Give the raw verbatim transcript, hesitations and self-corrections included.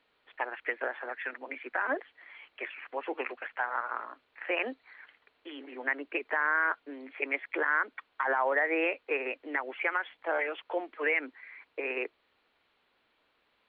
per després de les eleccions municipals, que suposo que és el que està fent, i una miqueta ser més clar a l'hora de eh, negociar amb els treballadors com podem eh,